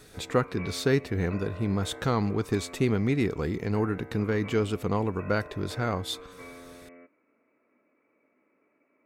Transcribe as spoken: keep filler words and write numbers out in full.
instructed to say to him that he must come with his team immediately in order to convey Joseph and Oliver back to his house.